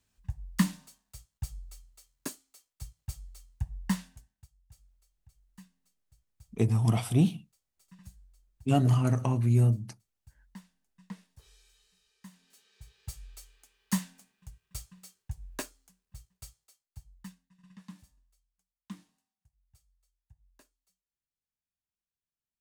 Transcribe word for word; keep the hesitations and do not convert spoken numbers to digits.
ايه ده، هو راح فري؟ يا نهار ابيض.